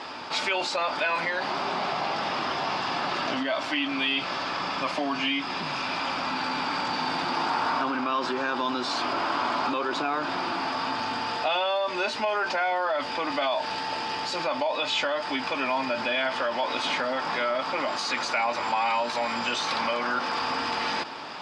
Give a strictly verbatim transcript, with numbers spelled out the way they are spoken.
Fuel sump down here. We've got feeding the the four G. How many miles do you have on this motor tower? Um, this motor tower I've put about, since I bought this truck, we put it on the day after I bought this truck. Uh, I put about six thousand miles on just the motor.